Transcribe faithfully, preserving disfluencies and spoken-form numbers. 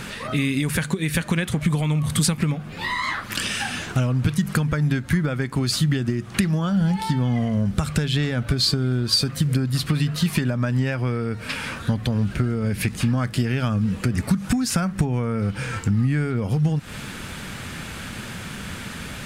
et, et, faire, et faire connaître au plus grand nombre, tout simplement. Alors une petite campagne de pub avec aussi bien des témoins hein, qui vont partager un peu ce, ce type de dispositif et la manière euh, dont on peut effectivement acquérir un peu des coups de pouce hein, pour euh, mieux rebondir.